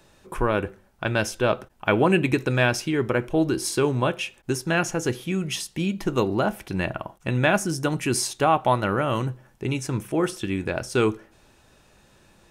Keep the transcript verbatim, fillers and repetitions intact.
Crud, I messed up. I wanted to get the mass here, but I pulled it so much, this mass has a huge speed to the left now. And masses don't just stop on their own, they need some force to do that. So